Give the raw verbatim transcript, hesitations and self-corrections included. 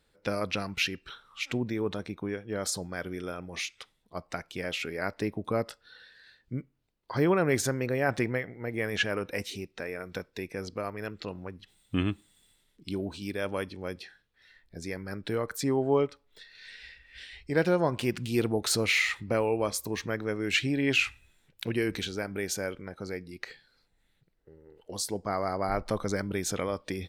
Te a Jumpship stúdiót, akik ugye a Somerville-lel most adták ki első játékukat. Ha jól emlékszem, még a játék megjelenése előtt egy héttel jelentették ezt be, ami nem tudom, hogy uh-huh. jó híre, vagy, vagy ez ilyen mentőakció volt. Illetve van két Gearboxos, beolvasztós, megvevős hír is. Ugye ők is az Embracernek az egyik oszlopává váltak, az Embracer alatti